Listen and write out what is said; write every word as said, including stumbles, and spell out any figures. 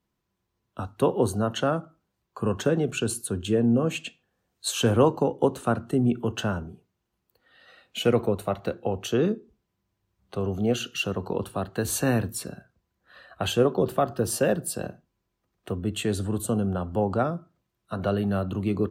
A to oznacza kroczenie przez codzienność z szeroko otwartymi oczami. Szeroko otwarte oczy to również szeroko otwarte serce. A szeroko otwarte serce to bycie zwróconym na Boga, a dalej na drugiego